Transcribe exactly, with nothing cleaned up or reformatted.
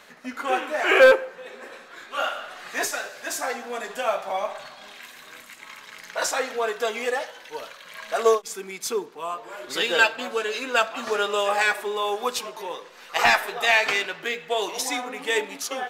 You caught that? Look, this this how you want it done, Paul. That's how you want it done. You hear that? What? That little to me too, Paul. So he left me with a he left me with a little half a little whatchamacallit, a half a dagger and a big bow. You see what he gave me too?